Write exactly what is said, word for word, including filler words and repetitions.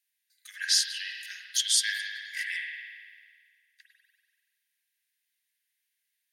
Gofrestru fel troseddol rhyw.